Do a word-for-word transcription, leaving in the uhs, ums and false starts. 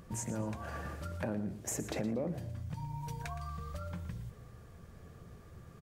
It's now um, September.